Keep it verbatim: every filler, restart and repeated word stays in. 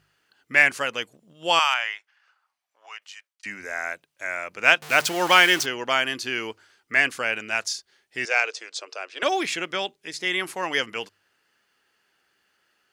Manfred, like, why would you do that? Uh, but that that's what we're buying into. We're buying into Manfred, and that's his attitude sometimes. You know what we should have built a stadium for, and we haven't built